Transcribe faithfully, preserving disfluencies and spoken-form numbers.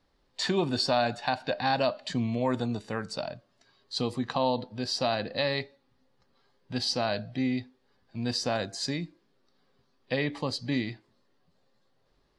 two of the sides have to add up to more than the third side. So if we called this side A, this side B, and this side C, A plus B